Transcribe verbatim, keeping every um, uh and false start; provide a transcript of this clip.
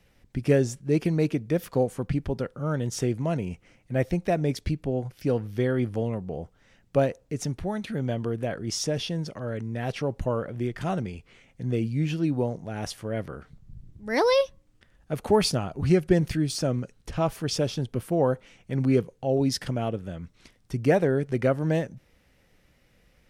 because they can make it difficult for people to earn and save money. And I think that makes people feel very vulnerable. But it's important to remember that recessions are a natural part of the economy, and they usually won't last forever. Really? Of course not. We have been through some tough recessions before, and we have always come out of them. Together, the government,